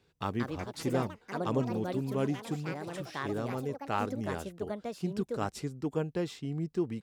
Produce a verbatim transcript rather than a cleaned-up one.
আমি ভাবছিলাম আমার নতুন বাড়ির জন্য কিছু সেরা মানের তার নিয়ে আসবো, কিন্তু কাছের দোকানটায় সীমিত বিকল্প।